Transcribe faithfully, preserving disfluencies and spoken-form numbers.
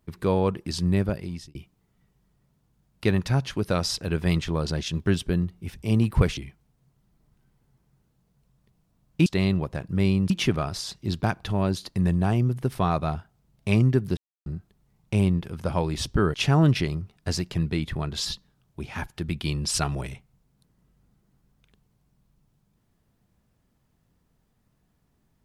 of God is never easy. Get in touch with us at Evangelisation Brisbane if any question. Understand what that means. Each of us is baptised in the name of the Father and of the Son and of the Holy Spirit. Challenging as it can be to understand, we have to begin somewhere.